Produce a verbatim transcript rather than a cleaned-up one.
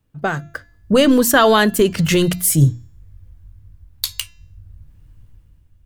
back wey Musa wan take drink tea.